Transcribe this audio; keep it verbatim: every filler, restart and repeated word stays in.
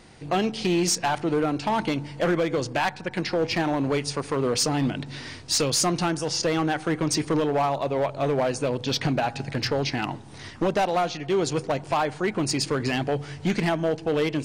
unkeys after they're done talking, everybody goes back to the control channel and waits for further assignment. So sometimes they'll stay on that frequency for a little while, other, otherwise they'll just come back to the control channel. And what that allows you to do is with like five frequencies, for example, you can have multiple agents